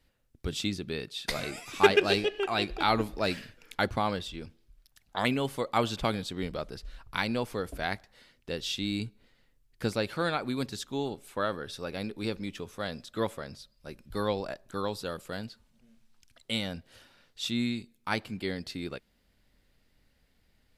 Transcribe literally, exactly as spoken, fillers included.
but she's a bitch. Like, high, like, like out of like, I promise you, I know for. I was just talking to Sabrina about this. I know for a fact that she, because like her and I, we went to school forever. So like, I we have mutual friends, girlfriends, like girl girls that are friends, and she, I can guarantee like.